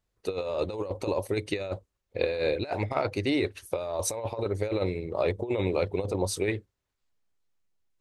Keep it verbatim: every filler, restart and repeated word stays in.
آه، دوري ابطال افريقيا. آه، لا محقق كتير، فعصام الحضري فعلا ايقونه من الايقونات المصريه.